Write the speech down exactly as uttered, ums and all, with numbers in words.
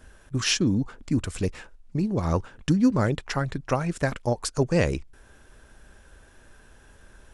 You shoe beautifully. Meanwhile, do you mind trying to drive that ox away?